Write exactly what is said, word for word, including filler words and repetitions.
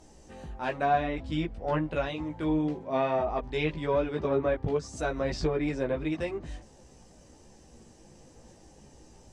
And I keep on trying to uh, update you all with all my posts and my stories and everything.